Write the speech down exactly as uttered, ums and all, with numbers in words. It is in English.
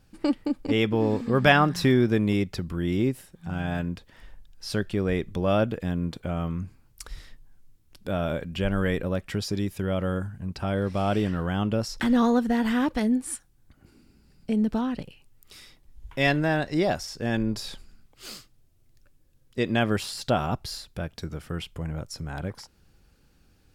able, we're bound to the need to breathe and circulate blood and um, uh, generate electricity throughout our entire body and around us. And all of that happens in the body. And then, yes, and it never stops, back to the first point about somatics.